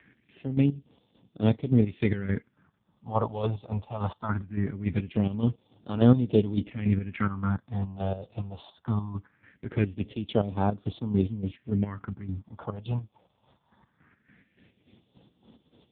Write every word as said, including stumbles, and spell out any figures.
for me, and I couldn't really figure out what it was until I started to do a wee bit of drama. And I only did a wee tiny bit of drama in the, in the school because the teacher I had, for some reason, was remarkably encouraging.